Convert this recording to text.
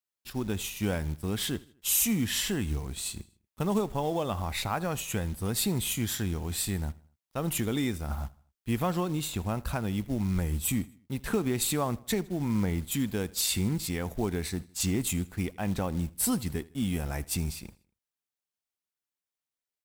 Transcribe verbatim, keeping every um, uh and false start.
出的选择式叙事游戏。可能会有朋友问了哈，啥叫选择性叙事游戏呢？咱们举个例子哈，比方说你喜欢看的一部美剧，你特别希望这部美剧的情节或者是结局可以按照你自己的意愿来进行。